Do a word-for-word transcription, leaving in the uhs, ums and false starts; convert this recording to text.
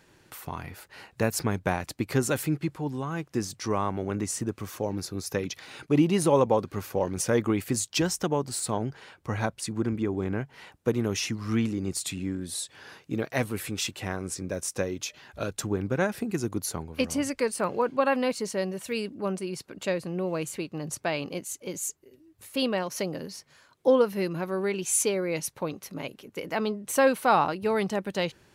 Five. That's my bet, because I think people like this drama when they see the performance on stage. But it is all about the performance. I agree. If it's just about the song, perhaps it wouldn't be a winner. But, you know, she really needs to use, you know, everything she can in that stage uh, to win. But I think it's a good song overall. It is a good song. What what I've noticed in the three ones that you've chosen, Norway, Sweden and Spain, it's it's female singers, all of whom have a really serious point to make. I mean, so far, your interpretation...